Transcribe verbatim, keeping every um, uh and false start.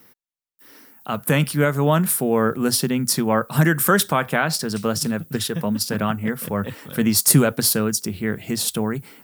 Uh, thank you, everyone, for listening to our one hundred first podcast. It was a blessing to have Bishop Olmsted on here for, for these two episodes to hear his story.